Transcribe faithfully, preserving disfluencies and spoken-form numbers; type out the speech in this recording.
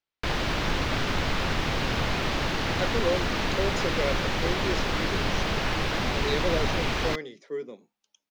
Everyone talks about the previous years and the evolution of Sony through them.